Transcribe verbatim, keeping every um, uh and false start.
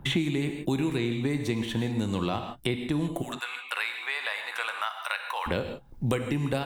ഏഷ്യയിലെ ഒരു റെയിൽവേ ജംഗ്ഷനിൽ നിന്നുള്ള ഏറ്റവും കൂടുതൽ റെയിൽവേ ലൈനുകൾ എന്ന റെക്കോർഡ് ബഡിംഡ